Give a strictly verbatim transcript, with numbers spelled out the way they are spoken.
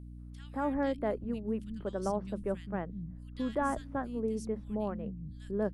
Tell her that you weep for the loss of your friend, who died suddenly this morning. Look,